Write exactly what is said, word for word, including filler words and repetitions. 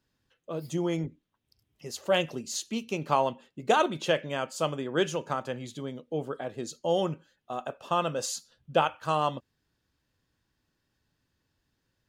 uh, doing his Frankly Speaking column. You got to be checking out some of the original content he's doing over at his own uh, eponymous dot com